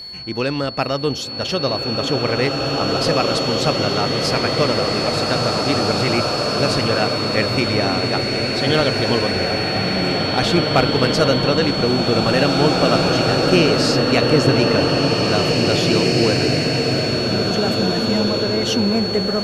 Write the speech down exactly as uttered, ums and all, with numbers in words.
I volem parlar doncs d'això, de la Fundació U R B, amb la seva responsable, la vicerectora de la Universitat de Rovira i Virgili, la senyora Ercilia García. Senyora García, molt bon dia. Així, per començar d'entrada, li pregunto de manera molt pedagògica, què és i a què es dedica la Fundació U R B? Pues la Fundación U R B es un ente